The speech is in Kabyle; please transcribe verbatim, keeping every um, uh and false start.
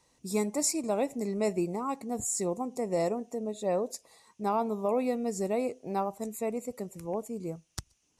Gant asileɣ i tnelmadin-a akken ad ssiwḍent ad arunt tamacahut neɣ aneḍru amazray neɣ tanfalit akken tebɣu tili.